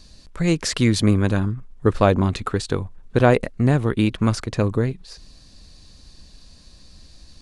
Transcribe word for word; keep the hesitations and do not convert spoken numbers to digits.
"Pray excuse me, madame," replied Monte Cristo, "but I never eat muscatel grapes."